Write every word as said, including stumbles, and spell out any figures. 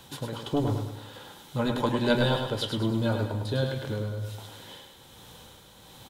on les retrouve dans les produits de la mer parce que l'eau de mer les contient, et puis que le,